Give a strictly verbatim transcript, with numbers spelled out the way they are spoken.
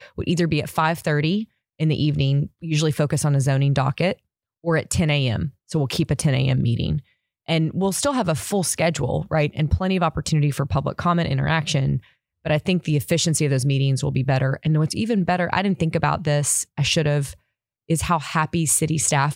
would either be at five thirty in the evening, usually focus on a zoning docket, or at ten a.m. So we'll keep a ten a.m. meeting. And we'll still have a full schedule, right? And plenty of opportunity for public comment interaction. But I think the efficiency of those meetings will be better. And what's even better, I didn't think about this, I should have, is how happy city staff